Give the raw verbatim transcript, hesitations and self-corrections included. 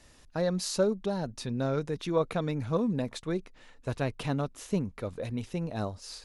I am so glad to know that you are coming home next week that I cannot think of anything else.